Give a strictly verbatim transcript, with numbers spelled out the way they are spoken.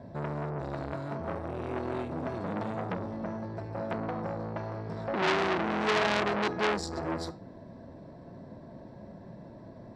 Distance